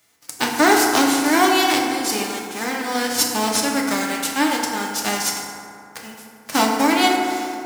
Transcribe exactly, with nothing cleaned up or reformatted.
The first Australian and New Zealand journalists also regarded Chinatowns as Californian